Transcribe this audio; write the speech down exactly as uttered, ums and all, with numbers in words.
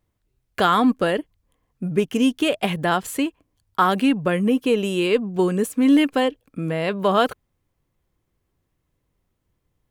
کام پر بِکری کے اہداف سے آگے بڑھنے کے لیے بونس ملنے پر میں بہت